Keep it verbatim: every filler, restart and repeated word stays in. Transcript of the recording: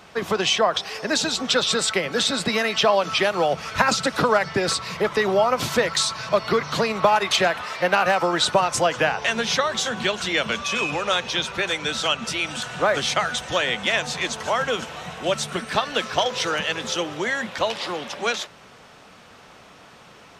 For the Sharks, and this isn't just this game, this is the N H L in general, has to correct this if they want to fix a good clean body check and not have a response like that. And the Sharks are guilty of it too. We're not just pinning this on teams right. the Sharks play against. It's part of what's become the culture, and it's a weird cultural twist.